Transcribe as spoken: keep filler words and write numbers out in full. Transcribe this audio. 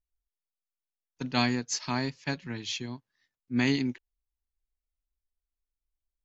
The diet's high fat ratio may increase